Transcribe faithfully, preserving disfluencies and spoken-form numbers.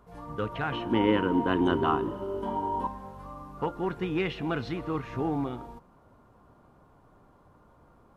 Do qash me erën dal nga dal. Po kur të jesh mërzitur shumë,